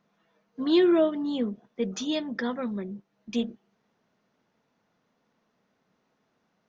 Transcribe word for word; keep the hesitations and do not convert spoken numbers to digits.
Miro knew the Diem government did.